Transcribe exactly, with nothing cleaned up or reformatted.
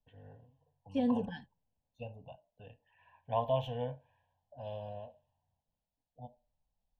是尖子版，尖子版对。然后当时，呃，我